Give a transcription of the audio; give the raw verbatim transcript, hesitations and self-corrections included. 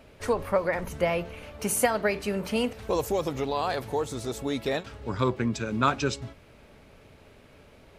Program today to celebrate Juneteenth. Well, the fourth of July, of course, is this weekend. We're hoping to not just